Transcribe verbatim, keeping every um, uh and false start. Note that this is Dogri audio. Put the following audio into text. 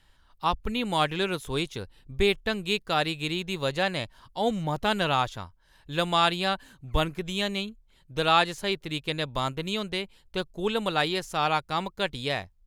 अपनी माड्यूलर रसोई च बेढंगी कारीगरी दी वजह नै अऊं मता नराश आं। लमारियां बनकदियां नेईं, दराज स्हेई तरीके कन्नै बंद निं होंदे, ते कुल मलाइयै सारा कम्म घटिया ऐ।